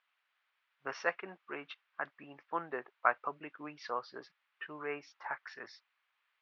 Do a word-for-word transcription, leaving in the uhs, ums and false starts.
The second bridge had been funded by public resources to raise taxes.